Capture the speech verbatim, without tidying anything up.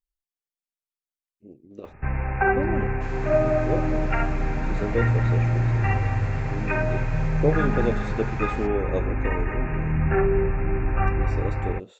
Non. Pas mal. Ouais. C'est sympa de faire ça, je trouve. C'est une bonne idée. Bon, on ne pas sortir cette application avant carrément, mais, mais ça reste.